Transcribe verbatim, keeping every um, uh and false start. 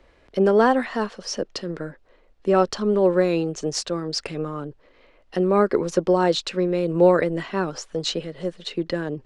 In the latter half of September, the autumnal rains and storms came on, and Margaret was obliged to remain more in the house than she had hitherto done.